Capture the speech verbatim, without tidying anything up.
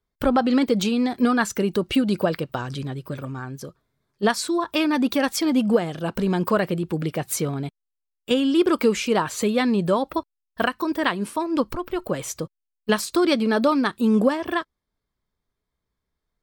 Probabilmente Jean non ha scritto più di qualche pagina di quel romanzo. La sua è una dichiarazione di guerra prima ancora che di pubblicazione, e il libro che uscirà sei anni dopo racconterà in fondo proprio questo, la storia di una donna in guerra